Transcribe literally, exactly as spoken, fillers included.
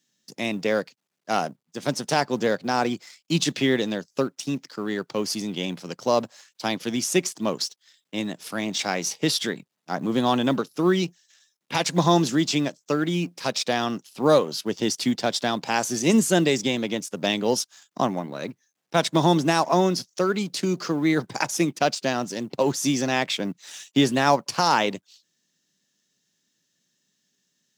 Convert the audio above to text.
and Derek, uh, defensive tackle Derek Nottie each appeared in their thirteenth career postseason game for the club, tying for the sixth most in franchise history. All right, moving on to number three, Patrick Mahomes reaching thirty touchdown throws with his two touchdown passes in Sunday's game against the Bengals on one leg. Patrick Mahomes now owns thirty-two career passing touchdowns in postseason action. He is now tied